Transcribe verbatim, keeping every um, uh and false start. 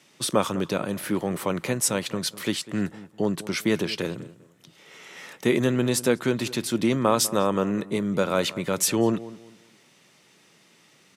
machen mit der Einführung von Kennzeichnungspflichten und Beschwerdestellen. Der Innenminister kündigte zudem Maßnahmen im Bereich Migration